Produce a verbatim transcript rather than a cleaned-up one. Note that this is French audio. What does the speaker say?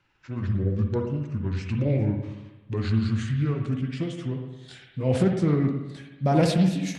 Tu vois, je me rendais pas compte que bah, justement, euh, bah, je, je fuyais un peu quelque chose, tu vois. Mais en fait, euh, bah, la solitude, je